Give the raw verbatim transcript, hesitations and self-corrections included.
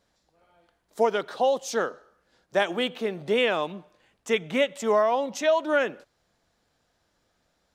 for the culture that we condemn to get to our own children.